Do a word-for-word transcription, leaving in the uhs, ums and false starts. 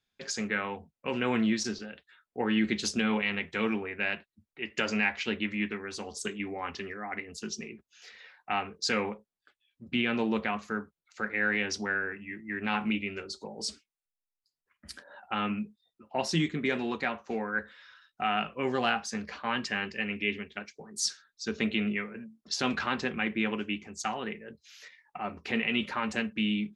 and go, oh, no one uses it. Or you could just know anecdotally that it doesn't actually give you the results that you want and your audiences need. Um, so be on the lookout for, for areas where you, you're not meeting those goals. Um, also, you can be on the lookout for uh, overlaps in content and engagement touchpoints. So thinking, you know, some content might be able to be consolidated. Um, can any content be